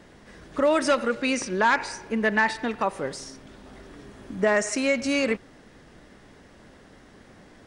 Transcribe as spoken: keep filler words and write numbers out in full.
Crores of rupees lapse in the national coffers. The C A G